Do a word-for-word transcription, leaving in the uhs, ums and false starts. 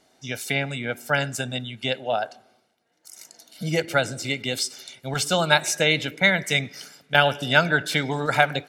You have family, you have friends, and then you get what? You get presents, you get gifts. And we're still in that stage of parenting. Now with the younger two, we're having to